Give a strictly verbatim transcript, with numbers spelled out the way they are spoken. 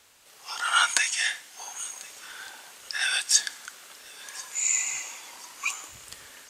Aranandaki. Evet.